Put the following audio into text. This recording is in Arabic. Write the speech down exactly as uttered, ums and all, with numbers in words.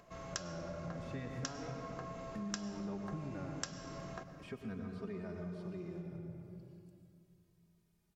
الشيء الثاني إنه لو كنا شفنا العنصرية هذه عنصرية